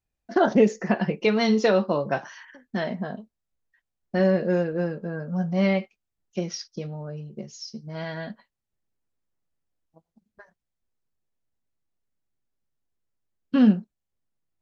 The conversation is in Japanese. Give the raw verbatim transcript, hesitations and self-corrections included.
そうですか。イケメン情報が。はいはい。うんうんうんうん。まあね、景色もいいですしね。うん。